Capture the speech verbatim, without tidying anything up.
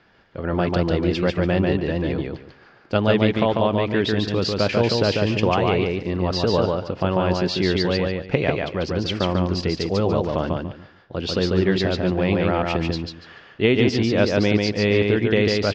Governor Mike Dunleavy's recommended venue. Dunleavy called lawmakers into a special session July eighth in Wasilla to finalize this year's payout to residents from the state's oil well fund. Legislative leaders have been weighing their options. The agency estimates a thirty-day special